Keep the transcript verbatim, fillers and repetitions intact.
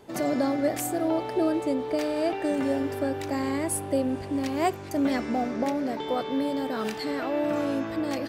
ចូលដល់វគ្គស្រួលខ្លួនជាងគេគឺយើងធ្វើការ steam ភ្នែកសម្រាប់បងបងដែលគាត់មានអារម្មណ៍ថាអូយភ្នែក